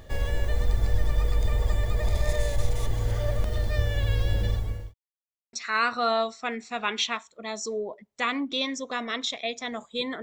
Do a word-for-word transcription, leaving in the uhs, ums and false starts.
Kommentare von Verwandtschaft oder so, dann gehen sogar manche Eltern noch hin und